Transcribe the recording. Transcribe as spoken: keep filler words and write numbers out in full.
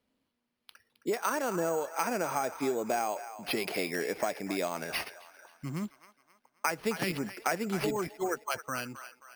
Yeah, I don't know. I don't know how I feel about Jake Hager, if I can be honest. Mm-hmm. I think he's. I think he's. Four short, my friend.